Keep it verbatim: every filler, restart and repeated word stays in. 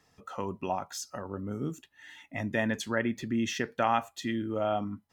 code blocks are removed, and then it's ready to be shipped off to um,